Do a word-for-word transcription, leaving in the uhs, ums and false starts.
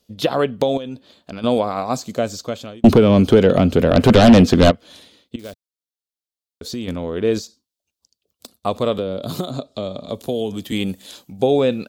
Jared Bowen, and I know I'll ask you guys this question. I'll even put it on Twitter, on Twitter, on Twitter and Instagram. You guys see, you know where it is. I'll put out a, a a poll between Bowen